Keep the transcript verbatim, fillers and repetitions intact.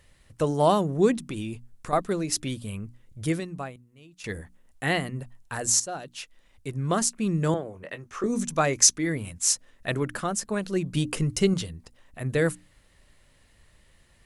The law would be, properly speaking, given by nature, and, as such, it must be known and proved by experience, and would consequently be contingent, and therefore